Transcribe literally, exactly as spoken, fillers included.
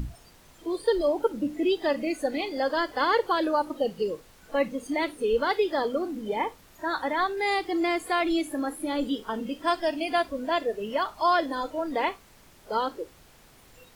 तुस लोक बिक्री करदे समें लगातार फालो अप करदे हो, पर जिसलै सेवा दी गल्ल होंदी ऐ तां अरामै कन्नै साढ़ियें समस्याएं गी अनदिक्खा करने दा तुं'दा रवैया हौलनाक होंदा ऐ। गाह्क